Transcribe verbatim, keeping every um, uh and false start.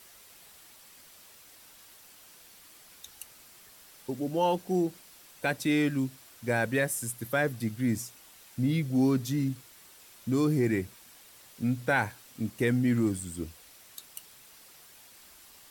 Okpomọkụ kacha elu ga-abịa sixty-five degrees n'igwe ojii na ohere nta nke mmiri ozuzo.